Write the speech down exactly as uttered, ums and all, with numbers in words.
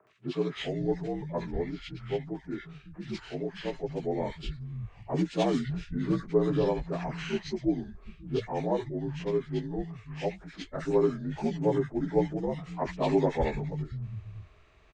যেখানে সংগঠন আর লজিস্টিক সম্পর্কে কিছু সমস্যার কথা বলা আছে। আমি চাই ইভেন্ট ম্যানেজার আমাকে আশ্বস্ত করুন যে আমার অনুষ্ঠানের জন্য সবকিছু একেবারে নিখুঁতভাবে পরিকল্পনা আর চালনা করানো হবে।